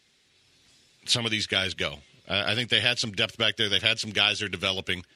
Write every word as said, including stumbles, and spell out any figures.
some of these guys go. I think they had some depth back there. They've had some guys they're developing.